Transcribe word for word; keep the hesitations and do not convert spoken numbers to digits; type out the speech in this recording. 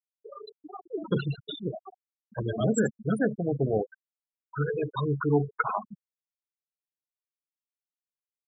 なぜ、なぜそもそも、これでパンクロッカー